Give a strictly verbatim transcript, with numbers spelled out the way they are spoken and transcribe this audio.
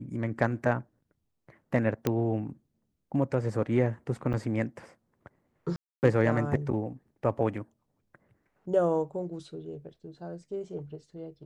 y me encanta tener tu, como tu asesoría, tus conocimientos, pues obviamente Ay, tu, tu apoyo. no, con gusto, Jeffer. Tú sabes que siempre estoy aquí.